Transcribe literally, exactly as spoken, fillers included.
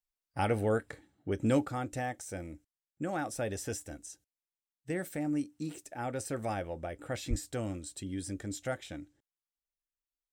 Out of work, with no contacts and no outside assistance, their family eked out a survival by crushing stones to use in construction.